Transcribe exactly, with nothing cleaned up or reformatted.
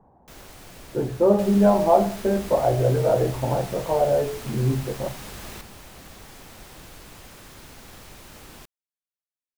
دکتر ویلیام هالستد با عجله برای کمک به خواهرش بیهوش شد.